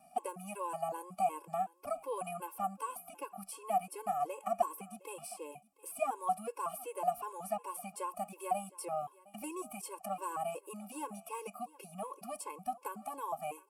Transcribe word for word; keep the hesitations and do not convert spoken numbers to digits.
Adamiro alla Lanterna propone una fantastica cucina regionale a base di pesce. Siamo a due passi dalla famosa passeggiata di Viareggio. Veniteci a trovare in via Michele Coppino duecentottantanove.